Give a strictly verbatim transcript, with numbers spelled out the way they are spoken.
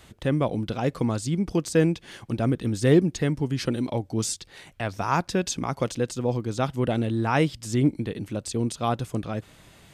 September um drei Komma sieben Prozent und damit im selben Tempo wie schon im August erwartet. Marco hat es letzte Woche gesagt, wurde eine leicht sinkende Inflationsrate von drei